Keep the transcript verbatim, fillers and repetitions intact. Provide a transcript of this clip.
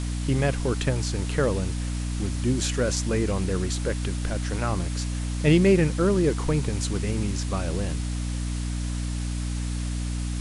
He met Hortense and Carolyn, with due stress laid on their respective patronymics, and he made an early acquaintance with Amy's violin.